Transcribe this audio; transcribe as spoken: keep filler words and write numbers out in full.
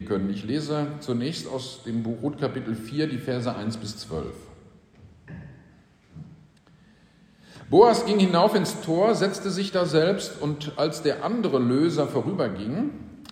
können. Ich lese zunächst aus dem Buch Ruth Kapitel vier, die Verse eins bis zwölf. Boas ging hinauf ins Tor, setzte sich daselbst, und als der andere Löser vorüberging,